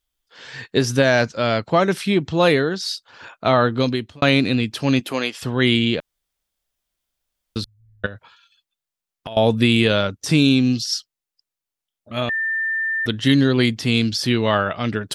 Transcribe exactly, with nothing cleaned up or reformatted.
is that uh, quite a few players are going to be playing in the twenty twenty-three. All the uh, teams, uh, the junior league teams who are under